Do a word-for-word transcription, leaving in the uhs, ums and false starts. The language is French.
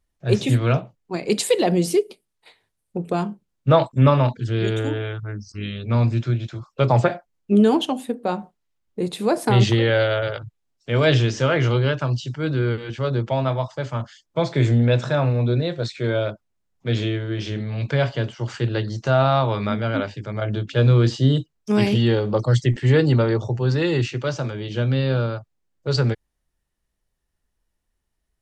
à Et ce tu, niveau-là. ouais, et tu fais de la musique ou pas? Non, non, non, Du tout? je, j'ai- non, du tout, du tout. Toi, t'en fais? Non, j'en fais pas. Et tu vois, c'est Mais un j'ai, truc. euh, mais ouais, je- c'est vrai que je regrette un petit peu de, tu vois, de pas en avoir fait. Enfin, je pense que je m'y mettrai à un moment donné parce que euh, mais j'ai, j'ai mon père qui a toujours fait de la guitare, euh, ma mère, elle a fait pas mal de piano aussi. Et Ouais. puis, euh, bah, quand j'étais plus jeune, il m'avait proposé et je sais pas, ça m'avait jamais, euh, ouais, ça